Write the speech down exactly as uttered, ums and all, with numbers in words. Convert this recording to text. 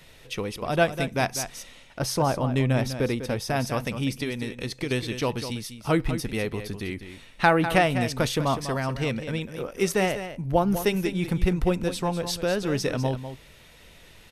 choice, but I don't think that's a slight on Nuno Espirito Santo. I think he's doing as good as a job as he's hoping to be able to do. Harry Kane, there's question marks around him. I mean, is there one thing that you can pinpoint that's wrong at Spurs, or is it a multi